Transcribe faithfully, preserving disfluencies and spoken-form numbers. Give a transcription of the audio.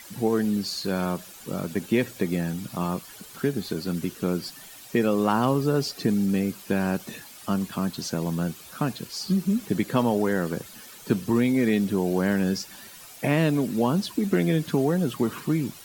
Horton's uh, uh, the gift again of criticism, because it allows us to make that unconscious element conscious, mm-hmm. to become aware of it, to bring it into awareness. And once we bring it into awareness, we're free.